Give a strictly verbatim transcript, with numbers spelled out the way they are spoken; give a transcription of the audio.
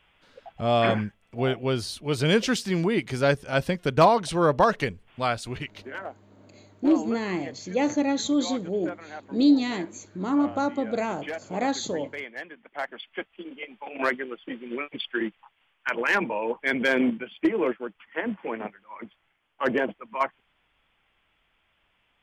um, was was an interesting week because I I think the dogs were a barking last week. Yeah. Ну, знаешь, я хорошо живу. Менять. Мама, папа, брат. Хорошо. At Lambeau, and then the Steelers were ten-point underdogs against the Bucs.